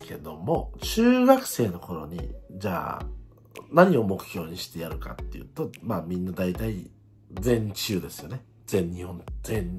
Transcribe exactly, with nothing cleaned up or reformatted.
けども、中学生の頃に、じゃあ、何を目標にしてやるかっていうと、まあみんな大体全中ですよね。全日本、全